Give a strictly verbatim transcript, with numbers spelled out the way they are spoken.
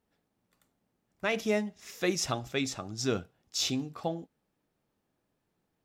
那一天非常非常热，晴空